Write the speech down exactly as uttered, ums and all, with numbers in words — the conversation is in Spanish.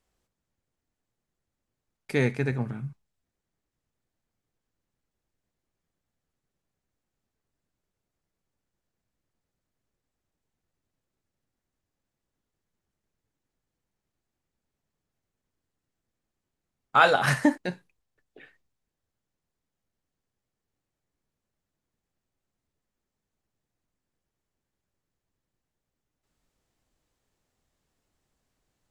¿Qué, qué te compraron? ¡Hala!